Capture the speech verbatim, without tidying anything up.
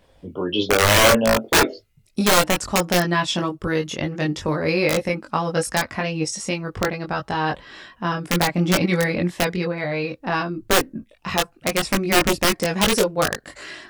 bridges there are in a place. Yeah, that's called the National Bridge Inventory. I think all of us got kind of used to seeing reporting about that um, from back in January and February. Um, but have, I guess from your perspective, how does it work?